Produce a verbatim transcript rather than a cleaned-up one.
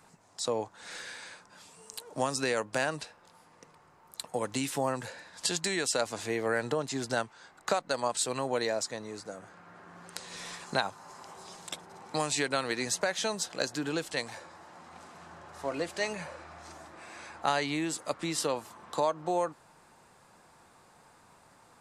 So once they are bent or deformed, just do yourself a favor and don't use them. Cut them up so nobody else can use them. Now, once you're done with the inspections, let's do the lifting. For lifting, I use a piece of cardboard